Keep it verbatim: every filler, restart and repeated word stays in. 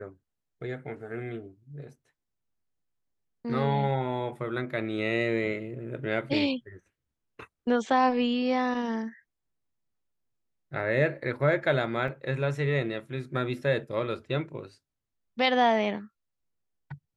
pero voy a confiar en mi este. Mm, No, fue Blancanieves, la primera princesa. no sabía. A ver, El Juego de Calamar es la serie de Netflix más vista de todos los tiempos. Verdadero.